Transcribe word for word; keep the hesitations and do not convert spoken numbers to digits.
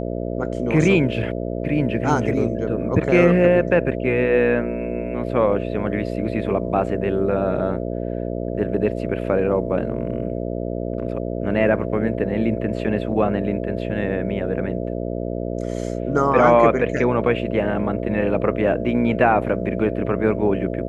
Macchinoso. Cringe, cringe, Ah, cringe, cringe. capito? Ok, ho Perché, capito. beh, perché, mm, non so, ci siamo rivisti così sulla base del, del vedersi per fare roba e non, non so, non era probabilmente nell'intenzione sua, nell'intenzione mia, veramente. No, anche Però è perché perché uno poi ci tiene a mantenere la propria dignità, fra virgolette, il proprio orgoglio più